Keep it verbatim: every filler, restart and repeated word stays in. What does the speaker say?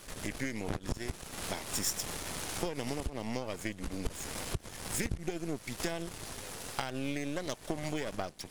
et puis immobilisé par artiste. Pour un moment, on a mort à Védoudou. Védoudou est un hôpital à l'élan à Combo et à Batou.